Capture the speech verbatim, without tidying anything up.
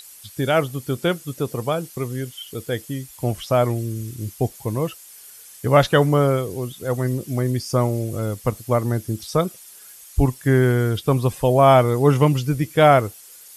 de tirares do teu tempo, do teu trabalho, para vires até aqui conversar um, um pouco connosco. Eu acho que é uma, é uma, uma emissão uh, particularmente interessante, porque estamos a falar, hoje vamos dedicar